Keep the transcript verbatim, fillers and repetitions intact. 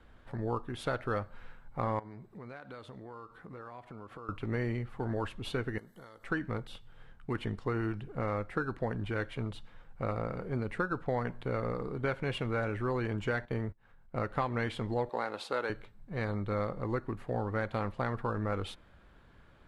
from work, et cetera. Um, when that doesn't work, they're often referred to me for more specific uh, treatments, which include uh, trigger point injections. Uh, in the trigger point, uh, the definition of that is really injecting a combination of local anesthetic and uh, a liquid form of anti-inflammatory medicine.